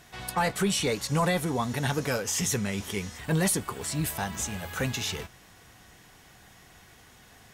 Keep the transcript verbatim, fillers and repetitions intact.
I appreciate not everyone can have a go at scissor making, unless of course you fancy an apprenticeship.